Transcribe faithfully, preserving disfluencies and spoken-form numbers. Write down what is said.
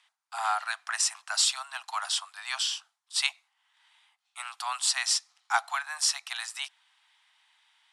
a representación del corazón de Dios, ¿sí? Entonces, acuérdense que les di